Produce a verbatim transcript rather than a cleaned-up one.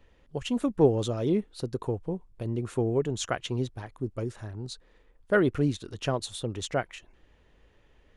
"Watching for boars, are you?" said the corporal, bending forward and scratching his back with both hands, very pleased at the chance of some distraction.